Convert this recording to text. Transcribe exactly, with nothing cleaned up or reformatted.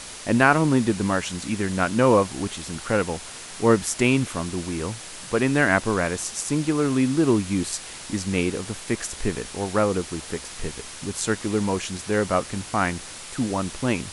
And not only did the Martians either not know of, which is incredible, or abstain from the wheel, but in their apparatus singularly little use is made of the fixed pivot, or relatively fixed pivot, with circular motions thereabout confined to one plane.